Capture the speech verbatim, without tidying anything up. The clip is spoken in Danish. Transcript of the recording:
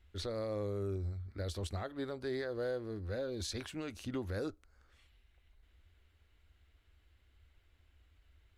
Så øh, lad os dog snakke lidt om det her. Hvad, hvad seks hundrede kilo hvad?